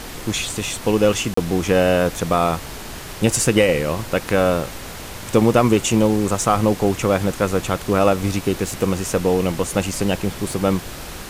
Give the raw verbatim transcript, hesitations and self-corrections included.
už jsi spolu delší dobu, že třeba něco se děje, jo, tak k tomu tam většinou zasáhnou koučové hnedka z začátku, hele, vyříkejte si to mezi sebou, nebo snaží se nějakým způsobem